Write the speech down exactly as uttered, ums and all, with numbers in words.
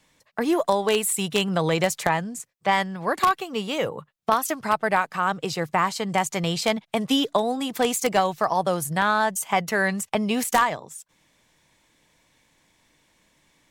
Are you always seeking the latest trends? Then we're talking to you. Boston Proper dot com is your fashion destination and the only place to go for all those nods, head turns, and new styles.